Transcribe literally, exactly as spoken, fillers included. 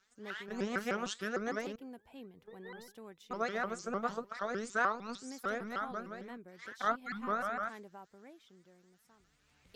making taking the payment when the restored shoe was Miss Holly remembered that she had had some kind of operation during the summer.